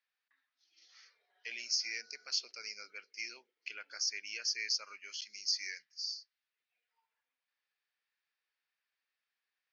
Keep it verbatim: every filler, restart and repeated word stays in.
El incidente pasó tan inadvertido que la cacería se desarrolló sin incidentes.